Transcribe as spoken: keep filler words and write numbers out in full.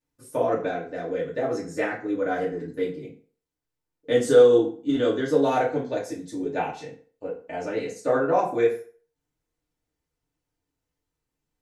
thought about it that way, but that was exactly what I had been thinking. And so, you know, there's a lot of complexity to adoption. But as I started off with,